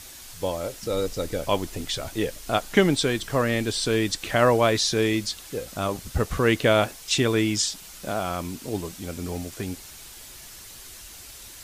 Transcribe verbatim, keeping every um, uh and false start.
buy it, so that's okay. I would think so. Yeah. Uh, cumin seeds, coriander seeds, caraway seeds, yeah. uh, paprika, chilies, um, all the you know the normal thing.